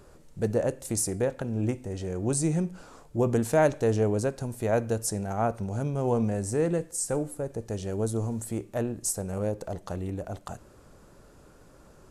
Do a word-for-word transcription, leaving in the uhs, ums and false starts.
بدأت في سباق لتجاوزهم، وبالفعل تجاوزتهم في عدة صناعات مهمة، وما زالت سوف تتجاوزهم في السنوات القليلة القادمة.